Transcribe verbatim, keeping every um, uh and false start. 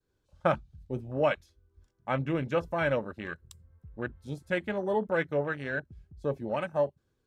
Huh, with what? I'm doing just fine over here. We're just taking a little break over here. So if you want to help,